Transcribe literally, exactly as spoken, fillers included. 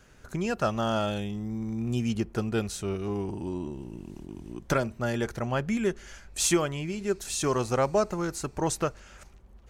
Нет, она не видит тенденцию, тренд на электромобили. Все они видят, все разрабатывается. Просто